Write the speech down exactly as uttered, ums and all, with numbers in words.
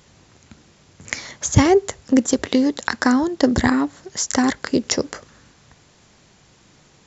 сайт, где плюют аккаунты brawl stars youtube